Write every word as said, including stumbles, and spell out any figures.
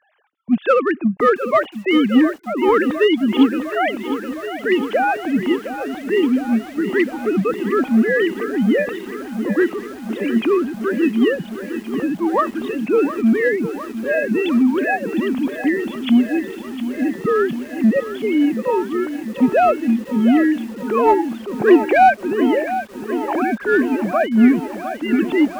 We celebrate the birth of our Savior, Lord and Savior Jesus Christ. Praise God for the gift of our Savior. We're grateful for the Blessed Virgin Mary for her yes. We're grateful for Saint Joseph for his yes. And if it weren't for Saint Joseph and Mary, then we would have been able to experience Jesus and his birth in this cave over two thousand years ago. Praise God for the yes. I would encourage you to invite you to imitate